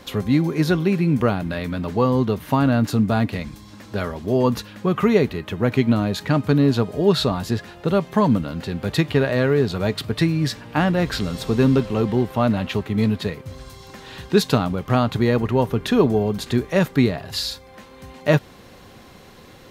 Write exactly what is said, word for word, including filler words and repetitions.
Review is a leading brand name in the world of finance and banking. Their awards were created to recognize companies of all sizes that are prominent in particular areas of expertise and excellence within the global financial community. This time we're proud to be able to offer two awards to F B S. F